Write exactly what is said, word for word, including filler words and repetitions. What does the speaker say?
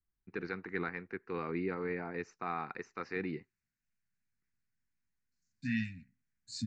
Interesante que la gente todavía vea esta, esta serie. Sí, sí,